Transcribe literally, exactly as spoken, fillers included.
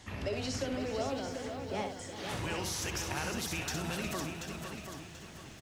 Maybe just don't know me well enough yet. Will six atoms be too many for...